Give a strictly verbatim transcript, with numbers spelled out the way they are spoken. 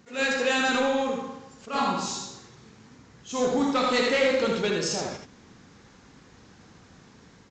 Luister in mijn oor, Frans. Zo goed dat jij tijd kunt winnen, zeg.